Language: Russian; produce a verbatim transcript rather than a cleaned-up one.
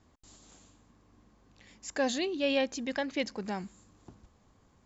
скажи я я тебе конфетку дам